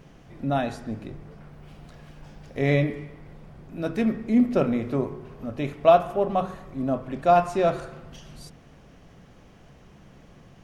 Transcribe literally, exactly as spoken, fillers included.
najstniki. In na tem internetu, na teh platformah in aplikacijah